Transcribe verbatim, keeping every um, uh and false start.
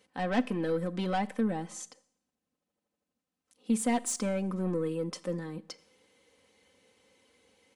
I reckon, though, he'll be like the rest." He sat staring gloomily into the night.